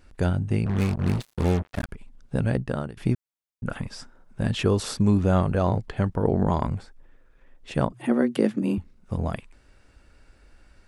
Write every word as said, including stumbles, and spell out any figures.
God, they made me so happy that I doubt if you nice that shall smooth out all temporal wrongs shall ever give me the light.